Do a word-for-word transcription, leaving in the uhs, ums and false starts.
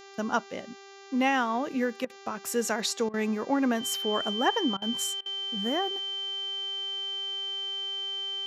them up in. Now your gift boxes are storing your ornaments for eleven months. Then